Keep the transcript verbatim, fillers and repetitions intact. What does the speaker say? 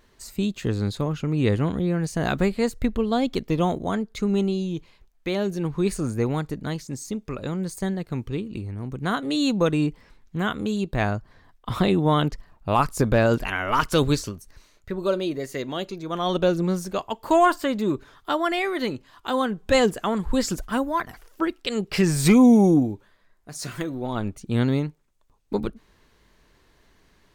features on social media. I don't really understand. But I guess people like it. They don't want too many bells and whistles. They want it nice and simple. I understand that completely, you know. But not me, buddy. Not me, pal. I want lots of bells and lots of whistles. People go to me, they say, Michael, do you want all the bells and whistles? I go, of course I do. I want everything. I want bells. I want whistles. I want a freaking kazoo. That's what I want. You know what I mean? But, but